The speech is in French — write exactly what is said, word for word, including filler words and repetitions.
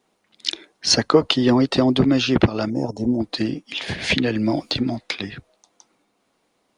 Sa coque ayant été endommagée par la mer démontée, il fut finalement démantelé.